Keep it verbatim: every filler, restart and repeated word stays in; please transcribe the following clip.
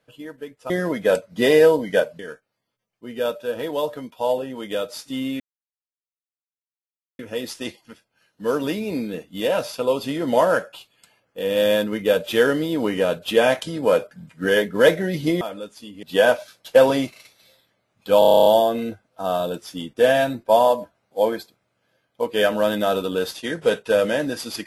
here, big time here. We got Gail. We got here. We got, uh, hey, welcome, Polly. We got Steve. Hey, Steve. Merlene. Yes, hello to you, Mark. And we got Jeremy. We got Jackie. What? Greg, Gregory here. Um, let's see here. Jeff, Kelly, Dawn. Uh, let's see. Dan, Bob, August. Okay, I'm running out of the list here, but uh, man, this is